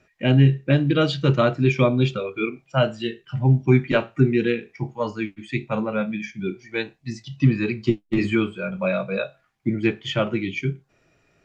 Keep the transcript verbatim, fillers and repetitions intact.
Yani ben birazcık da tatile şu anlayışla bakıyorum. Sadece kafamı koyup yattığım yere çok fazla yüksek paralar vermeyi düşünmüyorum. Çünkü ben biz gittiğimiz yeri ge- geziyoruz yani baya baya. Günümüz hep dışarıda geçiyor.